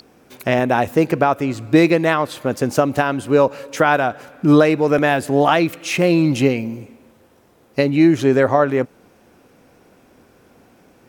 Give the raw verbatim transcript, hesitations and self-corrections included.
And I think about these big announcements, and sometimes we'll try to label them as life-changing. And usually they're hardly a